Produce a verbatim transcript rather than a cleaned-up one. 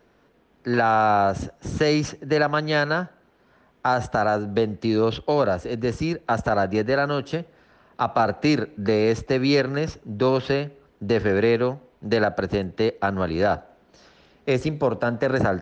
las seis de la mañana hasta las veintidós horas, es decir, hasta las diez de la noche, a partir de este viernes doce de febrero de la presente anualidad. Es importante resaltar